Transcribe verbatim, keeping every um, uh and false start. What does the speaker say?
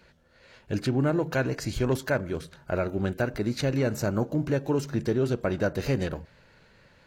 El tribunal local exigió los cambios al argumentar que dicha alianza no cumplía con los criterios de paridad de género.